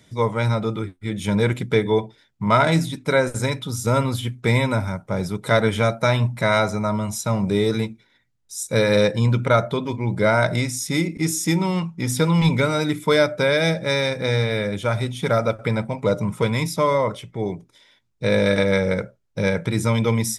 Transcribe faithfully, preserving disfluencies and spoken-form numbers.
governador do Rio de Janeiro, que pegou mais de trezentos anos de pena, rapaz. O cara já está em casa, na mansão dele, é, indo para todo lugar. E se, e se não, e se eu não me engano, ele foi até é, é, já retirado a pena completa. Não foi nem só, tipo, é, é, prisão em domicílio.